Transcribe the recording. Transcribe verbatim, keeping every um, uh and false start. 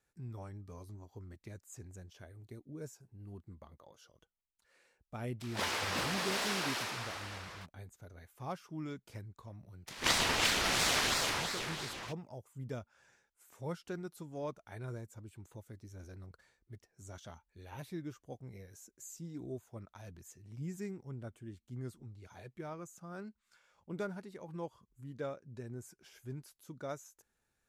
neuen Börsenwoche mit der Zinsentscheidung der U S-Notenbank ausschaut. Bei den Nennwerten geht es unter anderem um eins zwei drei Fahrschule, CANCOM und und es kommen auch wieder Vorstände zu Wort. Einerseits habe ich im Vorfeld dieser Sendung mit Sascha Lerchel gesprochen. Er ist C E O von Albis Leasing und natürlich ging es um die Halbjahreszahlen. Und dann hatte ich auch noch wieder Dennis Schwind zu Gast.